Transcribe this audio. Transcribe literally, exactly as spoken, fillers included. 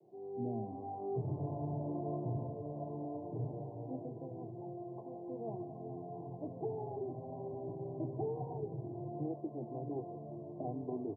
Never forget my daughter, Anne Boleyn.